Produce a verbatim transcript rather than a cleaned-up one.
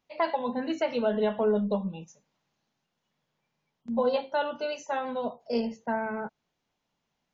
esta, como quien dice, equivaldría por los dos meses. Voy a estar utilizando esta